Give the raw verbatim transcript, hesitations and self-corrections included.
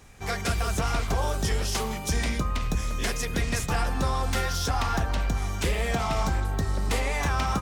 Когда-то захочешь уйти, я тебе не стану мешать.